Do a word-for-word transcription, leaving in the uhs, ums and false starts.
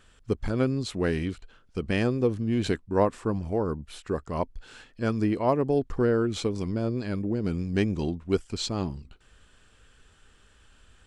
The pennons waved, the band of music brought from Horeb struck up, and the audible prayers of the men and women mingled with the sound.